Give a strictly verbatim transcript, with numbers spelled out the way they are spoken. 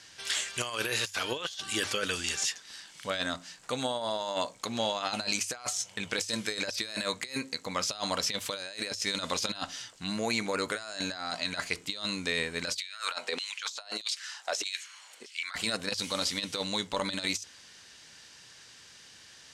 No, gracias a vos y a toda la audiencia. Bueno, ¿cómo, cómo analizás el presente de la ciudad de Neuquén? Conversábamos recién fuera de aire, has sido una persona muy involucrada en la, en la gestión de, de la ciudad durante muchos años, así que imagino tenés un conocimiento muy pormenorizado